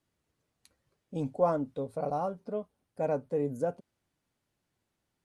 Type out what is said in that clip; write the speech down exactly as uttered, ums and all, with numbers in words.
In quanto, fra l'altro, caratterizzata